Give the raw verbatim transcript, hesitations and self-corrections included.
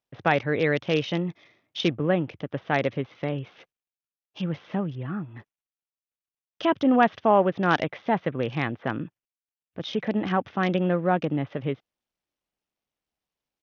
Despite her irritation, she blinked at the sight of his face. He was so young. Captain Westfall was not excessively handsome, but she couldn't help finding the ruggedness of his